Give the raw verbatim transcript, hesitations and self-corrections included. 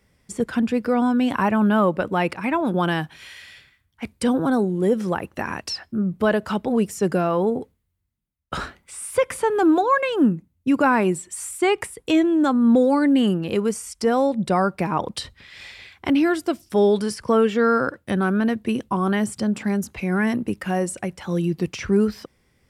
Is the country girl in me? I don't know. But like, I don't want to, I don't want to live like that. But a couple weeks ago, six in the morning, you guys, six in the morning, it was still dark out. And here's the full disclosure, and I'm going to be honest and transparent because I tell you the truth.